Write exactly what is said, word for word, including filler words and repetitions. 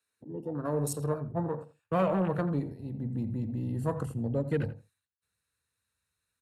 كان من اول السطر، الواحد عمره الواحد عمره ما كان بي بي بي بي بيفكر في الموضوع كده.